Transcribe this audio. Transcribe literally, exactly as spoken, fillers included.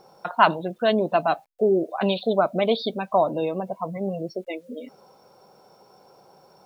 รักษามึงเป็นเพื่อนอยู่แต่แบบกูอันนี้กูแบบไม่ได้คิดมาก่อนเลยว่ามันจะทำให้มึงรู้สึกอย่างนี้